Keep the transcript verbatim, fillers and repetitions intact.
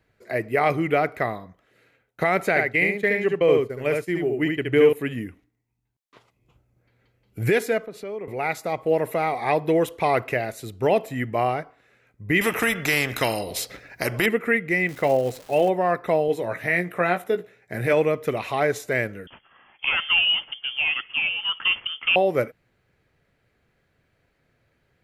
at yahoo dot com. Contact Game Changer Boats and let's see what we can build for you. This episode of Last Stop Waterfowl Outdoors Podcast is brought to you by Beaver Creek Game Calls. At Beaver Creek Game Calls, all of our calls are handcrafted and held up to the highest standards. Call that